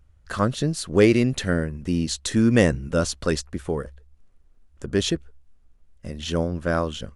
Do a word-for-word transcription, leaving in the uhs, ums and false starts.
Conscience weighed in turn these two men thus placed before it, the bishop and Jean Valjean.